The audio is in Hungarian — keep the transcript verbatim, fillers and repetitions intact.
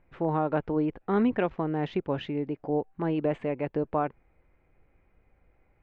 Hallgatóit, a mikrofonnál Sipos Ildikó, mai beszélgető part